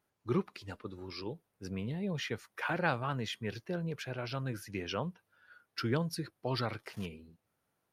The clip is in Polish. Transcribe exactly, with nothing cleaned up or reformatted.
Grupki na podwórzu zmieniają się w karawany śmiertelnie przerażonych zwierząt, czujących pożar kniei.